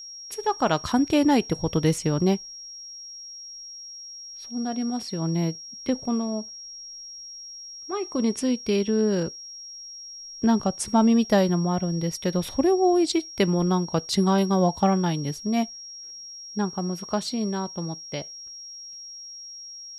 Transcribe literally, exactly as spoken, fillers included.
だから関係ないってことですよね。そうなりますよね。で、このマイクについているなんかつまみみたいのもあるんですけど、それをいじってもなんか違いがわからないんですね。なんか難しいなと思って。